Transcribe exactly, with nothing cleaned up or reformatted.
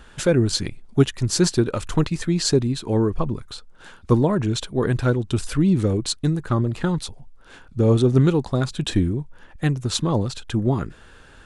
Confederacy, which consisted of twenty-three cities or republics. The largest were entitled to three votes in the Common Council, those of the middle class to two, and the smallest to one.